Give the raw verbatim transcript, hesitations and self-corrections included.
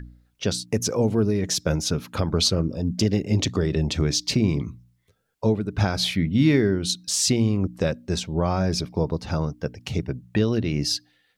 just it's overly expensive, cumbersome, and didn't integrate into his team. Over the past few years, seeing that this rise of global talent, that the capabilities